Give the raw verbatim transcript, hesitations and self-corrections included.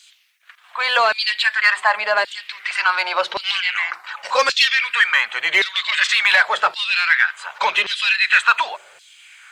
Quello ha minacciato di arrestarmi davanti a tutti se non venivo spontaneamente. Come ti è venuto in mente di dire una cosa simile a questa povera ragazza? Continui a fare di testa tua.